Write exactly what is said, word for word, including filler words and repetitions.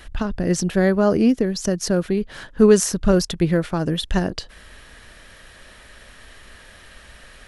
"Papa isn't very well either," said Sophie, who was supposed to be her father's pet.